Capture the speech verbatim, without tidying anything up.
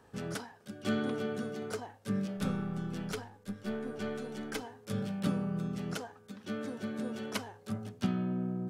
clap, boom, boom, clap, boom, clap, boom, boom, clap, boom, clap, boom, boom, clap.